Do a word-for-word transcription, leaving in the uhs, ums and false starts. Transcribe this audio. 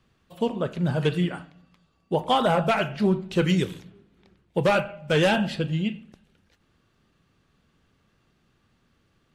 لكنها بديعة، وقالها بعد جهد كبير وبعد بيان شديد